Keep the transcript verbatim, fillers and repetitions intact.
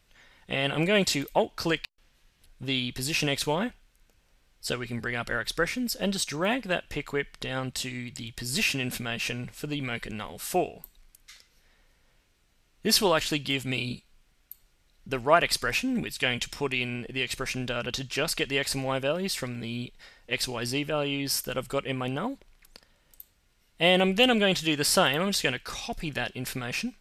And I'm going to alt-click the position X Y so we can bring up our expressions and just drag that pick whip down to the position information for the Mocha null four. This will actually give me the right expression. It's going to put in the expression data to just get the X and Y values from the X Y Z values that I've got in my null. And I'm, then I'm going to do the same. I'm just going to copy that information